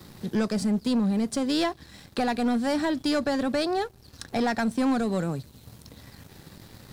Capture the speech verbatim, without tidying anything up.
lo que sentimos en este día que la que nos deja el tío Pedro Peña en la canción Oro Boroy.